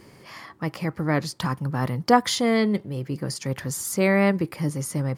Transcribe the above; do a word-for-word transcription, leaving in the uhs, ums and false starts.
my care provider's talking about induction, maybe go straight to a cesarean because they say my